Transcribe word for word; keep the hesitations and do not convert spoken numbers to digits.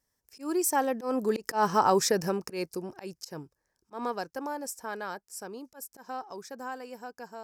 फ्यूरिसालडोन् गुलिकाः औषधं क्रेतुम् ऐच्छम्। मम वर्तमानस्थानात् समीपस्थः औषधालयः कः?